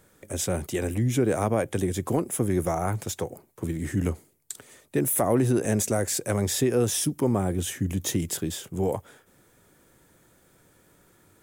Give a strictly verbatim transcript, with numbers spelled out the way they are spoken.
Altså de analyser og det arbejde, der ligger til grund for, hvilke varer, der står på hvilke hylder. Den faglighed er en slags avanceret supermarkedshylde-Tetris, hvor